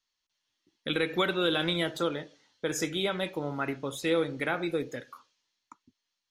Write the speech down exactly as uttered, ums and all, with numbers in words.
el recuerdo de la Niña Chole perseguíame como mariposeo ingrávido y terco.